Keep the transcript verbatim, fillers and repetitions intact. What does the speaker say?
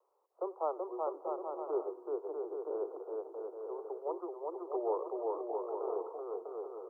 Sometimes, sometimes, sometimes, it was a wonder, wonder, door, door, door, door.